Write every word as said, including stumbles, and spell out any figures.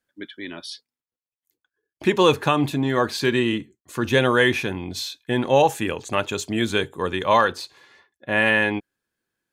between us. People have come to New York City for generations in all fields, not just music or the arts. And